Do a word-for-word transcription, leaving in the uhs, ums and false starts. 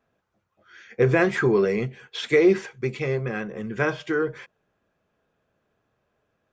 Eventually, Scaife became an investor